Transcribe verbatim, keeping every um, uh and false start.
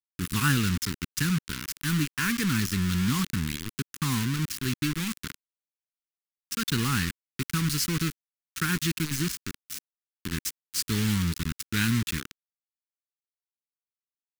the violence of the tempest, and the agonizing monotony of the calm and sleepy water. Such a life becomes a sort of tragic existence, with its storms and its grandeur.